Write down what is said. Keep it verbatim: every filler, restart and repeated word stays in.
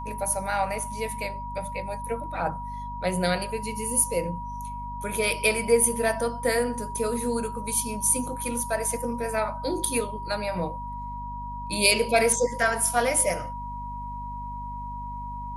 ele passou mal, nesse dia eu fiquei, eu fiquei muito preocupada, mas não a nível de desespero. Porque ele desidratou tanto que eu juro que o bichinho de cinco quilos parecia que não pesava um quilo na minha mão. E ele parecia que estava desfalecendo.